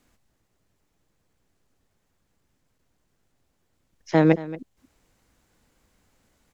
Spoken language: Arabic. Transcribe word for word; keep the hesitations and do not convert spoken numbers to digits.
فاهمة.